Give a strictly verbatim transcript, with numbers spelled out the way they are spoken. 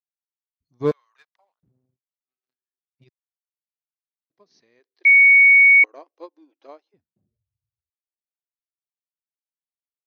våle på. På seter, våla på budaget.